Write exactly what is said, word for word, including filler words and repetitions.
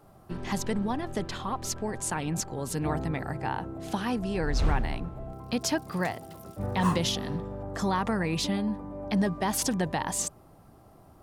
has been one of the top sports science schools in North America, five years running. It took grit, ambition, collaboration, and the best of the best